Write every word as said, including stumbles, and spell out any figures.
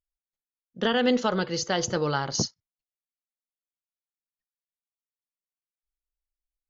Rarament forma cristalls tabulars.